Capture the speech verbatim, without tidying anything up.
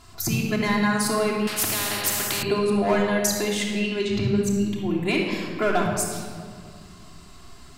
seed, banana, soybeans, carrots, potatoes, walnuts, fish, green vegetables, meat, whole grain products.